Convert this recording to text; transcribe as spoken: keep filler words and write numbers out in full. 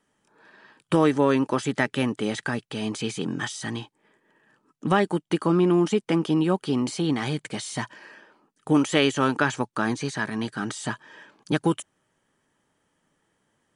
Toivoinko sitä kenties kaikkein sisimmässäni? Vaikuttiko minuun sittenkin jokin siinä hetkessä, kun seisoin kasvokkain sisareni kanssa ja kutsuin